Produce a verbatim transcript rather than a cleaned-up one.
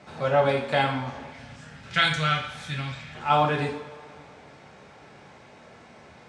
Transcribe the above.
wherever I can, trying to help, you know. I already